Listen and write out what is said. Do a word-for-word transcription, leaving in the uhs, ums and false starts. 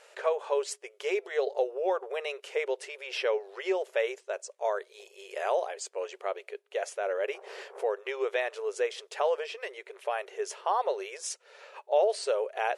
co-hosts the Gabriel Award-winning cable T V show Real Faith, that's R E E L, I suppose you probably could guess that already, for New Evangelization Television, and you can find his homilies also at